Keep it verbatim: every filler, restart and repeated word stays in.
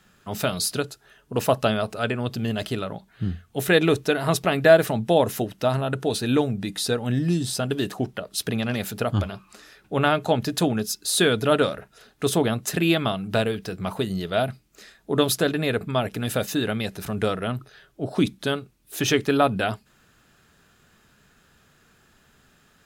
om fönstret. Och då fattar jag att ah, det är nog inte mina killar då. Mm. Och Fred Luther, han sprang därifrån barfota. Han hade på sig långbyxor och en lysande vit skjorta springande ner för trapporna. Mm. Och när han kom till tornets södra dörr, då såg han tre man bära ut ett maskingevär. Och de ställde ner det på marken ungefär fyra meter från dörren. Och skytten försökte ladda.